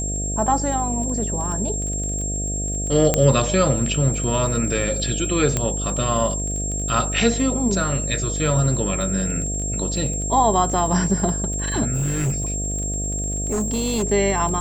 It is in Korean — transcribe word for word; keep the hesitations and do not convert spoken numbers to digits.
바다 수영 혹시 좋아하니? 어, 어, 나 수영 엄청 좋아하는데, 제주도에서 바다, 아, 응. 해수욕장에서 수영하는 거 말하는 거지? 어, 맞아, 맞아. 음, 여기 이제 아마